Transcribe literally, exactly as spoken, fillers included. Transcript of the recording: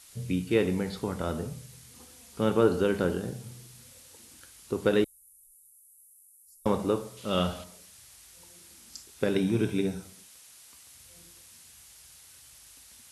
P के elements को हटा दें तो हमारे पास रिजल्ट आ जाए। तो पहले मतलब आ, पहले यू लिख लिया,